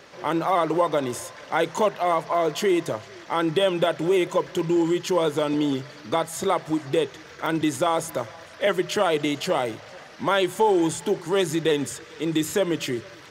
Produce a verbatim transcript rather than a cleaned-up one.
and all wagonists. I cut off all traitor, and them that wake up to do rituals on me got slapped with death and disaster. Every try they try. My foes took residence in the cemetery.